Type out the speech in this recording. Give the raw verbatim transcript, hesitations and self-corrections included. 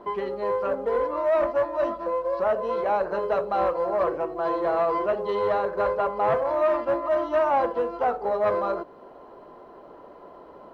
给你三百罗什么啥的呀和咱们罗什么呀人家呀和咱们罗什么呀这啥过了吗